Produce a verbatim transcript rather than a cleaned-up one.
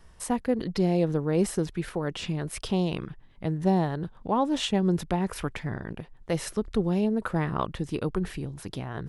Second day of the races before a chance came, and then, while the showmen's backs were turned, they slipped away in the crowd to the open fields again.